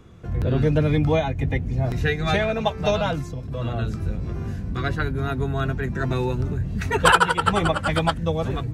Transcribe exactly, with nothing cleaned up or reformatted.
Pero ganda na rin buhay, architect siya. Siya yung, siya yung ano, McDonald's. Baka, McDonald's. McDonald's. Baka siya gumagawa ng pinagtrabahuan ko eh. Kaya dikit mo eh, taga-McDo ka rin.